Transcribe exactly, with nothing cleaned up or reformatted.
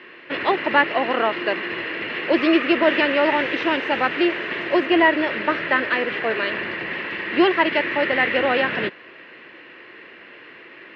oqibat og'irroqdir. O'zingizga bo'lgan yolg'on ishonch sababli o'zgalarni baxtdan ayirib qo'ymang. Yo'l harakati qoidalariga rioya qiling.